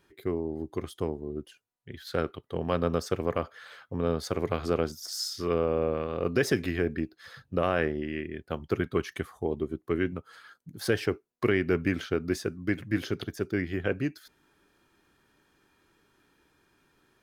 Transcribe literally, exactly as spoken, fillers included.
яку використовують, і все. Тобто у мене на серверах у мене на серверах зараз з десять гігабіт, да, і там три точки входу, відповідно. Все, що прийде більше десять, більше тридцять гігабіт,